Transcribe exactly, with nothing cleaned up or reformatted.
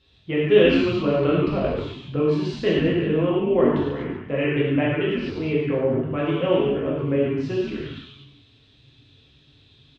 Yet this was left untouched, though suspended in a little oratory that had been magnificently adorned by the elder of the maiden sisters.